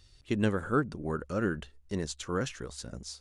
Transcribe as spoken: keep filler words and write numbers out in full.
He had never heard the word uttered in its terrestrial sense.